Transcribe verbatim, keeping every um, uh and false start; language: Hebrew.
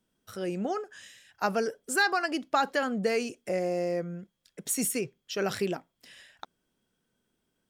אחרי אימון, אבל זה בוא נגיד פאטרן די אה, בסיסי של אכילה.